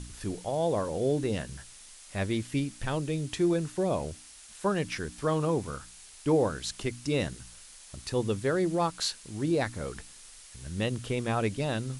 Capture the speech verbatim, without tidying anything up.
through all our old inn, heavy feet pounding to and fro, furniture thrown over, doors kicked in, until the very rocks re-echoed, and the men came out again